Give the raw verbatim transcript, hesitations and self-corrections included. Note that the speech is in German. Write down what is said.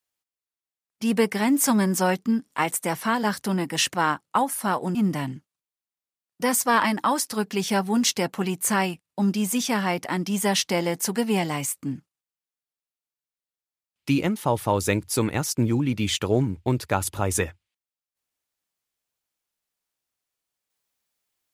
Die Begrenzungen sollten, als der Fahrlachtunne gespar, Auffahrunhindern. Das war ein ausdrücklicher Wunsch der Polizei, um die Sicherheit an dieser Stelle zu gewährleisten. Die M V V senkt zum ersten Juli die Strom- und Gaspreise.